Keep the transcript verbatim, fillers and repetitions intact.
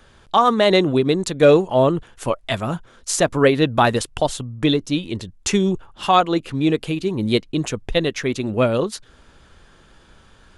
Are men and women to go on forever, separated by this possibility into two hardly communicating and yet interpenetrating worlds?